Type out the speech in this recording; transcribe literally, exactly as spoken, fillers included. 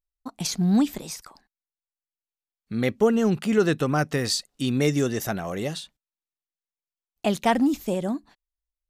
es muy fresco. ¿Me pone un kilo de tomates y medio de zanahorias? El carnicero